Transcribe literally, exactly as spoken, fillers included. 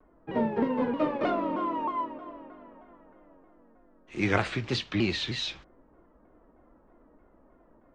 Η γραφή της ποιήσης